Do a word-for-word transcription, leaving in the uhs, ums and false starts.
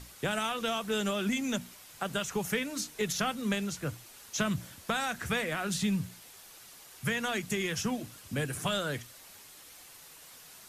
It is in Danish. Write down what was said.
Jeg har aldrig oplevet noget lignende, at der skulle findes et sådan menneske, som bare kvæg alle sine venner i D S U, Mette Frederiksen,